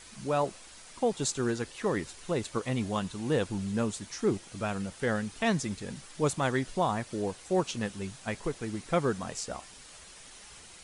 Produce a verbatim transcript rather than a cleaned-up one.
Well, Colchester is a curious place for anyone to live who knows the truth about an affair in Kensington, was my reply, for fortunately I quickly recovered myself.